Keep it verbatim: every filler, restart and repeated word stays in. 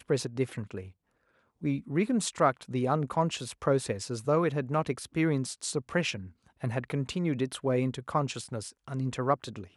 express it differently. We reconstruct the unconscious process as though it had not experienced suppression and had continued its way into consciousness uninterruptedly.